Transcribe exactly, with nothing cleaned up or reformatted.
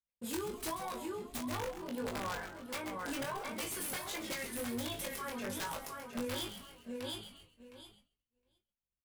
You don't, you know who you are, and you know, and this is section here, you need to find yourself, you need, you need, you need